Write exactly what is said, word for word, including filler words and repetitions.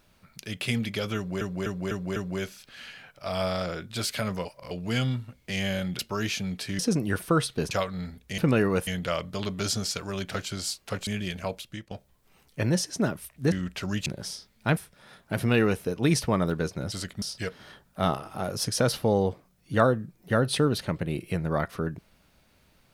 it came together with, with, with, with, with uh, just kind of a, a whim and inspiration to. This isn't your first business. Out and, and familiar with and uh, build a business that really touches touches the community and helps people. And this is not this to, to reach this. I'm I'm familiar with at least one other business. This is a, yep. Uh, a successful yard yard service company in the Rockford